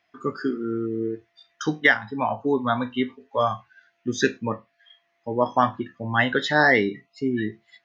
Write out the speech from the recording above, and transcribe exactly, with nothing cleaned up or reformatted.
ก็คือทุกอย่างที่หมอพูดมาเมื่อกี้ผมก็รู้สึกหมดเพราะว่าความผิดของไม้ก็ใช่ที่